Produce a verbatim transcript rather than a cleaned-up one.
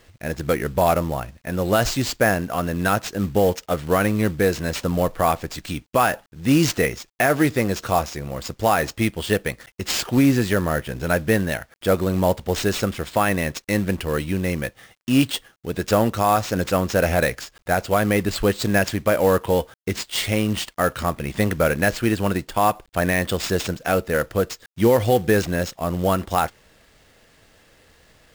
and it's about your bottom line. And the less you spend on the nuts and bolts of running your business, the more profits you keep. But these days, everything is costing more. Supplies, people, shipping. It squeezes your margins, and I've been there, juggling multiple systems for finance, inventory, you name it, each with its own costs and its own set of headaches. That's why I made the switch to NetSuite by Oracle. It's changed our company. Think about it. NetSuite is one of the top financial systems out there. It puts your whole business on one platform.